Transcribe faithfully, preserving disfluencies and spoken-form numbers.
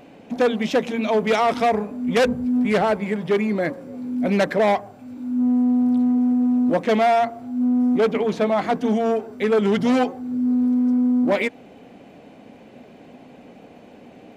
بشكل أو بآخر يد في هذه الجريمة النكراء، وكما يدعو سماحته إلى الهدوء وإلى